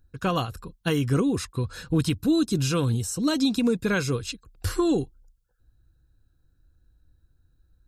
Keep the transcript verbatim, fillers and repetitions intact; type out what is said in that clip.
шоколадку, а игрушку. Ути-пути, Джонни, сладенький мой пирожочек. Тьфу!